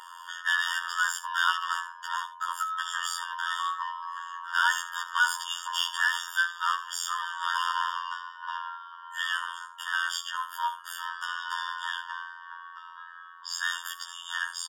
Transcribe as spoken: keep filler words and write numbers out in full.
Safety, yes.